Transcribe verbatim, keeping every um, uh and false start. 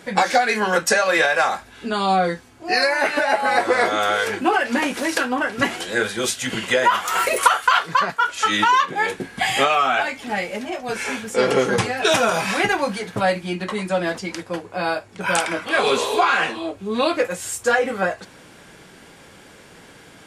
I can't even retaliate, huh? No. Yeah. No. Not at me, please don't, not at me. It was your stupid game. Shit, man. Alright. Okay, and that was Super Simple Trivia. Whether we'll get to play it again depends on our technical uh, department. That was fun! Look at the state of it.